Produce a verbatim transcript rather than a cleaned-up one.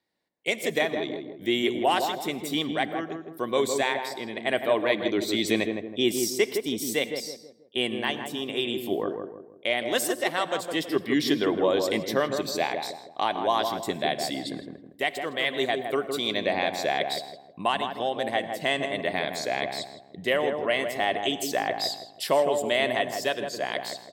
Incidentally, the Washington team record for most sacks in an N F L regular season is sixty-six in nineteen eighty-four. And listen to how much distribution there was in terms of sacks on Washington that season. Dexter Manley had thirteen and a half sacks. Monty Coleman had ten and a half sacks. Darrell Brandt had eight sacks. Charles Mann had seven sacks.